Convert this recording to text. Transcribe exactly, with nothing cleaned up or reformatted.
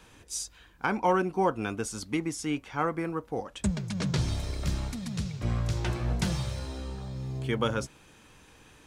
I'm Oren Gordon, and this is B B C Caribbean Report. Cuba has